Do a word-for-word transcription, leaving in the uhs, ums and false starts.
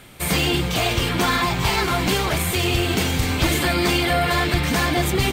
C K E Y M O U S C